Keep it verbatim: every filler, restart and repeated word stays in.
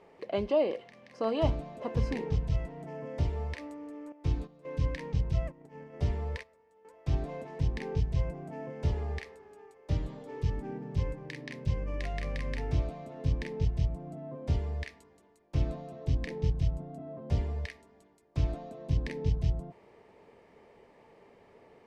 enjoy it. So yeah, pepper soup.